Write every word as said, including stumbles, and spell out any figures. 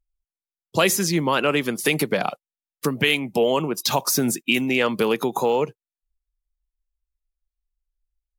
places you might not even think about, from being born with toxins in the umbilical cord